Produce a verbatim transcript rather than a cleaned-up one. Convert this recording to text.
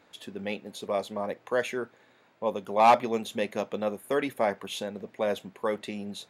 to the maintenance of osmotic pressure, while the globulins make up another thirty-five percent of the plasma proteins